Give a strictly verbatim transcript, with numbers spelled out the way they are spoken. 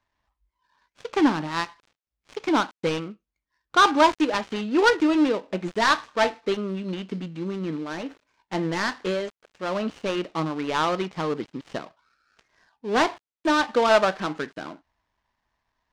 He cannot act. He cannot sing. God bless you, Essie. You are doing the exact right thing you need to be doing in life, and that is throwing shade on a reality television show. Let's not go out of our comfort zone.